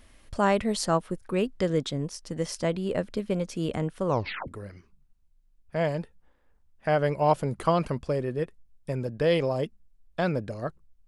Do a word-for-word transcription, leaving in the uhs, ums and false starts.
applied herself with great diligence to the study of divinity and philosophy. And, having often contemplated it in the daylight and the dark,